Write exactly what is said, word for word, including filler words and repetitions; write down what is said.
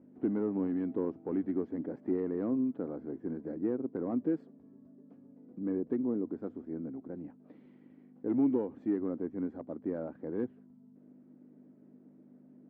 Primeros movimientos políticos en Castilla y León tras las elecciones de ayer, pero antes me detengo en lo que está sucediendo en Ucrania. El mundo sigue con atención esa partida de ajedrez